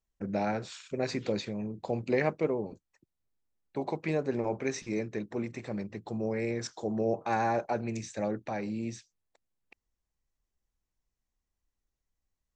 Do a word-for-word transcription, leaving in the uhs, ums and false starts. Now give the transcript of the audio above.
¿Verdad? Es una situación compleja, pero ¿tú qué opinas del nuevo presidente, él políticamente, cómo es, cómo ha administrado el país?